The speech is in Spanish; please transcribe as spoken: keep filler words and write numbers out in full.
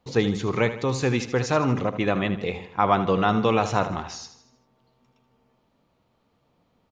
Los insurrectos se dispersaron rápidamente, abandonando las armas.